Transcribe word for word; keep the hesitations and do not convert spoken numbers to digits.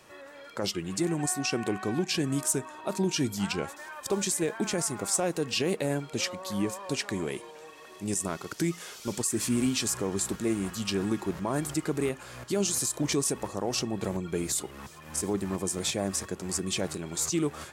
Каждую неделю мы слушаем только лучшие миксы от лучших диджеев, в том числе участников сайта джей эм точка киев точка ю а. Не знаю, как ты, но после феерического выступления диджея Liquid Mind в декабре я уже соскучился по хорошему драм-н-бейсу. Сегодня мы возвращаемся к этому замечательному стилю